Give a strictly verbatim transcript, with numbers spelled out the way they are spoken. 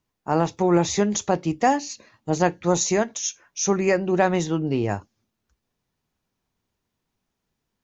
A les poblacions petites, les actuacions solien durar més d'un dia.